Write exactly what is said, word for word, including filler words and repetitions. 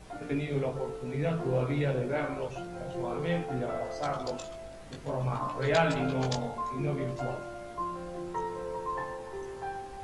he tenido la oportunidad todavía de verlos personalmente, de abrazarlos de forma real y no, y no virtual.